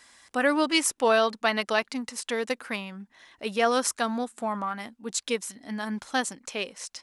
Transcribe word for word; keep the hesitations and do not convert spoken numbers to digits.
Butter will be spoiled by neglecting to stir the cream. A yellow scum will form on it, which gives it an unpleasant taste.